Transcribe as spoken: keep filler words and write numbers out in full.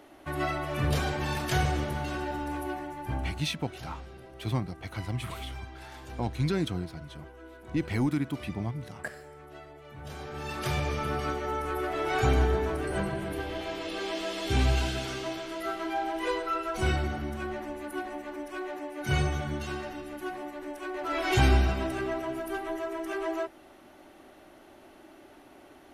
백이십억이다. 죄송합니다. 백삼십억이죠. 어, 굉장히 저예산이죠. 이 배우들이 또 비범합니다.